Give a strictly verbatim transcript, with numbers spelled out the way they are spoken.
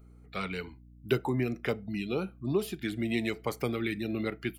Далее. Документ Кабмина вносит изменения в постановление номер пятьсот